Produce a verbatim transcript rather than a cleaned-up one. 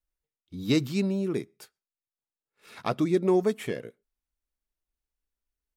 Jediný lid. A tu jednou večer